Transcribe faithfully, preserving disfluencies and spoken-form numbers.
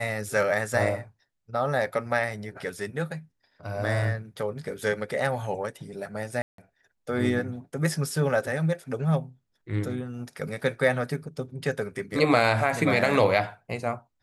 e giờ e ra, À, nó là con ma hình như kiểu dưới nước ấy, à, ma trốn kiểu dưới mấy cái ao hồ ấy thì là ma già. tôi ừ, tôi biết sương sương là thế, không biết đúng không. ừ. Tôi kiểu nghe quen quen thôi chứ tôi cũng chưa từng tìm Nhưng hiểu. mà hai Nhưng phim này đang mà nổi à hay sao?